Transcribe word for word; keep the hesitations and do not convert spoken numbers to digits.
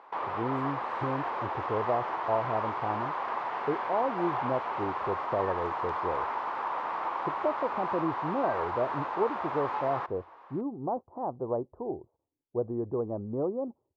Zoom, Hint, and Pictobox all have in common? They all use NetSuite to accelerate their growth. Successful companies know that in order to grow faster, you must have the right tools. Whether you're doing a million,